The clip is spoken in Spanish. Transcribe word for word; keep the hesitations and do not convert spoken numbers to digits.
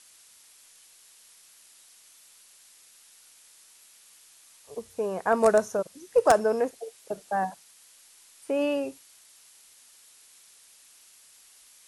Sí, amoroso. Es que cuando uno está, está- sí,